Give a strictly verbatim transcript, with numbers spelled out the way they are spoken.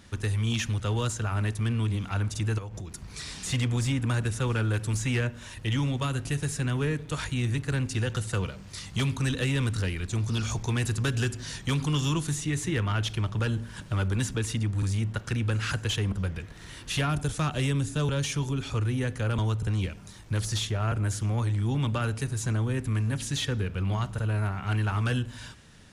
وتهميش متواصل عانت منه على امتداد عقود. سيدي بوزيد، مهد الثورة التونسية اليوم وبعد ثلاث سنوات تحيي ذكرى انطلاق الثورة. يمكن الأيام تغيرت، يمكن الحكومات تبدلت، يمكن الظروف السياسية ما عادش كما قبل، أما بالنسبة لسيدي بوزيد تقريبا حتى شيء ما تبدل. شعار ترفع أيام الثورة شغل، حرية، كرامة وطنية. نفس الشعار نسمعوه اليوم بعد ثلاث سنوات من نفس الشباب المعطل عن العمل